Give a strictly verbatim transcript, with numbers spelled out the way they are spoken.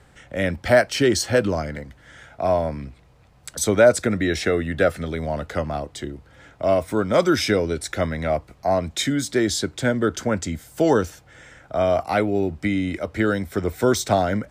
and Pat Chase headlining. Um, so that's going to be a show you definitely want to come out to. Uh, for another show that's coming up on Tuesday, September twenty-fourth, uh, I will be appearing for the first time